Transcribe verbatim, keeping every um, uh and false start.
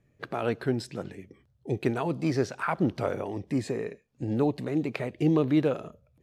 Künstlerleben. Und genau dieses Abenteuer und diese Notwendigkeit, immer wieder